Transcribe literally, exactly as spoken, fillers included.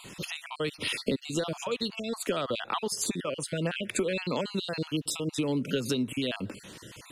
in dieser heutigen Ausgabe Auszüge aus meiner aktuellen Online-Rezension präsentieren.